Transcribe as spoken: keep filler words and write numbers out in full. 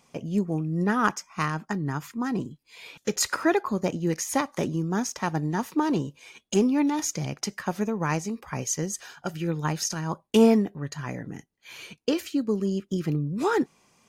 that you will not have enough money. It's critical that you accept that you must have enough money in your nest egg to cover the rising prices of your lifestyle in retirement. If you believe even one